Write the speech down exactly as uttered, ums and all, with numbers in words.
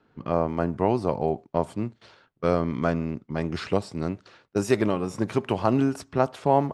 äh, meinen Browser au offen, ähm, meinen meinen geschlossenen. Das ist ja genau, das ist 'ne Kryptohandelsplattform,